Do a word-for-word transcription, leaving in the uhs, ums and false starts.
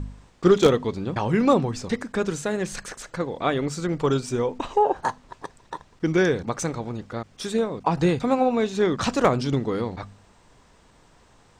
그럴 줄 알았거든요. 야, 얼마나 멋있어. 체크카드로 사인을 싹싹싹 하고, 아, 영수증 버려주세요. 근데 막상 가보니까 주세요. 아, 네, 서명 한 번만 해주세요. 카드를 안 주는 거예요. 아,